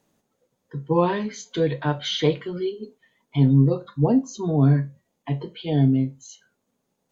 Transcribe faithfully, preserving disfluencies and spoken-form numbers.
The boy stood up shakily and looked once more at the pyramids.